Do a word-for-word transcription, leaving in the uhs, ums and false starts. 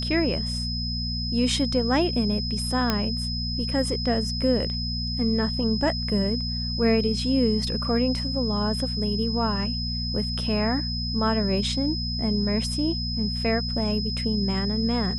curious. You should delight in it besides, because it does good, and nothing but good, where it is used according to the laws of Lady Why, with care, moderation, and mercy, and fair play between man and man.